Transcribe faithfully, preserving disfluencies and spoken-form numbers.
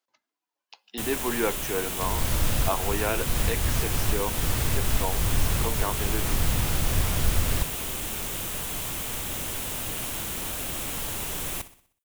Il évolue actuellement à Royal Excelsior Québec comme gardien de but.